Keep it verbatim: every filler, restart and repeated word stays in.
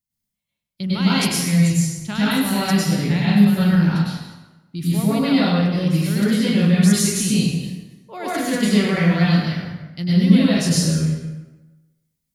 In my experience, time flies whether you're having fun or not. Before we know it, it'll be Thursday, November sixteenth, or Thursday right around there, and the new episode